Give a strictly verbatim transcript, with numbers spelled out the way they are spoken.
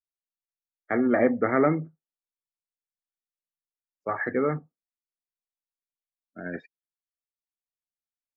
هل اللعيب ده هالاند؟ صح كده؟ ماشي.